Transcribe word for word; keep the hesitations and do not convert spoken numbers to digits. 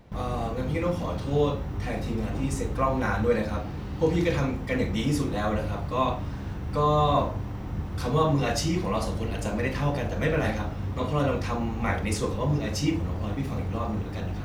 งั้นพี่ต้องขอโทษแทนทีมงานที่เซ็ตกล้องนานด้วยนะครับพวกพี่ก็ทำกันอย่างดีที่สุดแล้วนะครับก็ก็คำว่ามืออาชีพของเราสองคนอาจจะไม่ได้เท่ากันแต่ไม่เป็นไรครับน้องพลอยลองทำใหม่ในส่วนของว่ามืออาชีพของน้องพลอยพี่ฟังอีกรอบหนึ่งแล้วกันนะครับ